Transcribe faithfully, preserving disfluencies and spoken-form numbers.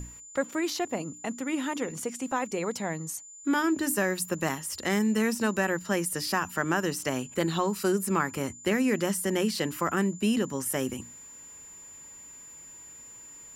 for free shipping and three sixty-five day returns. Mom deserves the best, and there's no better place to shop for Mother's Day than Whole Foods Market. They're your destination for unbeatable savings.